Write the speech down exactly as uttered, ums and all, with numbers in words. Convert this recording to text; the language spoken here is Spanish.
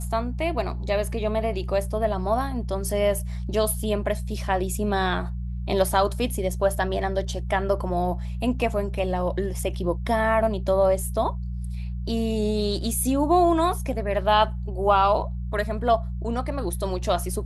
bastante. Bueno, ya ves que yo me dedico a esto de la moda, entonces yo siempre fijadísima en los outfits y después también ando checando como en qué fue en qué la- se equivocaron y todo esto. Y, y sí hubo unos que de verdad, wow. Por ejemplo, uno que me gustó mucho, así